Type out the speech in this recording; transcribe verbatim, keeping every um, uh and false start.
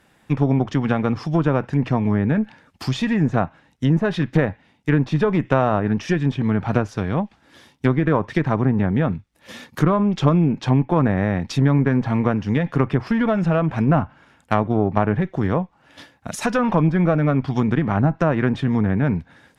보건복지부 장관 후보자 같은 경우에는 부실 인사, 인사 실패 이런 지적이 있다 이런 취재진 질문을 받았어요. 여기에 대해 어떻게 답을 했냐면 그럼 전 정권에 지명된 장관 중에 그렇게 훌륭한 사람 봤나? 라고 말을 했고요. 사전 검증 가능한 부분들이 많았다 이런 질문에는